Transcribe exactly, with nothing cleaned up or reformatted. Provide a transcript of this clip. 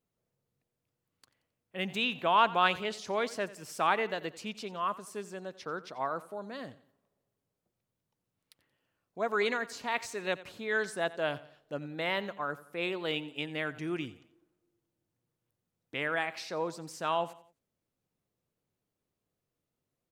And indeed, God, by his choice, has decided that the teaching offices in the church are for men. However, in our text, it appears that the, the men are failing in their duty. Barak shows himself